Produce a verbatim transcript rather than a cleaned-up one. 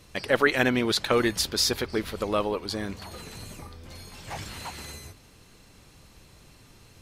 Like every enemy was coded specifically for the level it was in.